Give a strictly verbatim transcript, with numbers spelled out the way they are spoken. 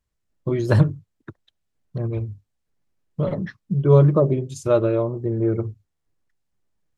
O yüzden yani Dua Lipa birinci sırada ya, onu dinliyorum.